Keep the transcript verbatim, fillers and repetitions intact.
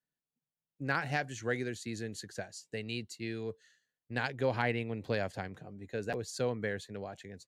not have just regular season success. They need to not go hiding when playoff time comes, because that was so embarrassing to watch against